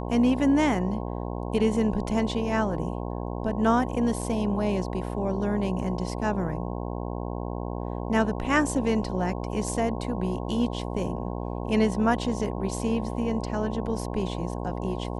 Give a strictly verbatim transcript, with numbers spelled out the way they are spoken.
And even then, it is in potentiality, but not in the same way as before learning and discovering. Now the passive intellect is said to be each thing, inasmuch as it receives the intelligible species of each